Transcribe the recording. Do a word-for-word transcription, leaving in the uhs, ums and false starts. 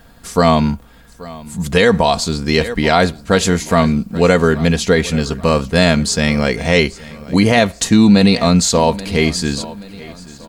from their bosses, the F B I's pressures from whatever administration is above them, saying like, hey, we have too many unsolved cases